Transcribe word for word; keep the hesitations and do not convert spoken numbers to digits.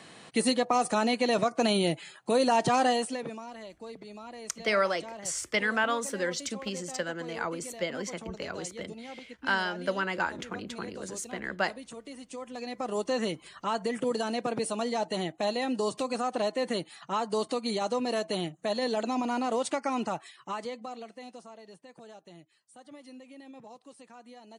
किसी के पास खाने के लिए वक्त नहीं है, कोई लाचार है इसलिए बीमार है, कोई बीमार है इसलिए. They were like spinner medals, so there's two pieces to them and they always spin. At least I think they always spin. Um, the one I got in twenty twenty was a spinner, but छोटी सी चोट लगने पर रोते थे, आज दिल टूट जाने पर भी संभल जाते हैं. पहले हम दोस्तों के साथ रहते थे, आज दोस्तों की यादों में रहते हैं. पहले लड़ना मनाना रोज का काम था, आज एक बार लड़ते हैं तो सारे रिश्ते खो जाते हैं. सच में जिंदगी ने हमें बहुत कुछ सिखा दिया.